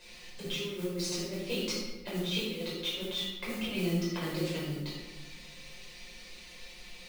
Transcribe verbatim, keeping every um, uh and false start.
The jury rose to their feet and cheered Judge Kirkland and defendant.